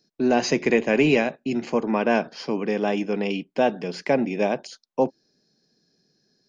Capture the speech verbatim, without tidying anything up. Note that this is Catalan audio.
La secretaria informarà sobre la idoneïtat dels candidats o